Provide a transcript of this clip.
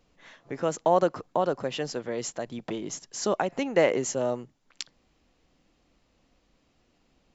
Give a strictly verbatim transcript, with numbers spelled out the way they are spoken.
because all the q- all the questions are very study based. So I think that is um